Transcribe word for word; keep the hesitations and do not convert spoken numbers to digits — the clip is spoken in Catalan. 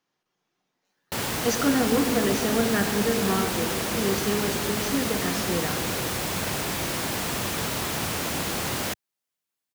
És conegut per les seves natures mortes i les seves peces de cacera.